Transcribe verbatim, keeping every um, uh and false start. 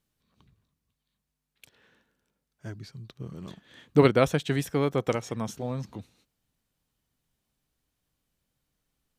Jak by som to povedal? Dobre, dá sa ešte vyskladať tá trasa na Slovensku?